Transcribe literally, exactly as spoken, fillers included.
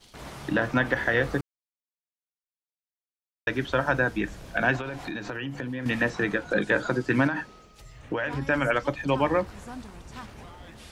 اللي هتنجح حياتك تجيب بصراحه ده بيفرق. انا عايز اقول لك سبعين في المية من الناس اللي خدت المنح وعرفت تعمل علاقات حلوه بره